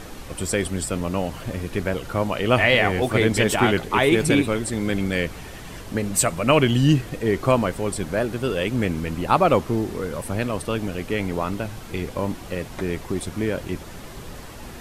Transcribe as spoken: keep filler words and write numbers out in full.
og til statsministeren, hvornår øh, det valg kommer, eller ja, ja, okay, øh, for den sags skyld et, et flertal i Folketinget, men, øh, men så hvornår det lige øh, kommer i forhold til et valg, det ved jeg ikke, men, men vi arbejder jo på øh, og forhandler jo stadig med regeringen i Rwanda øh, om at øh, kunne etablere et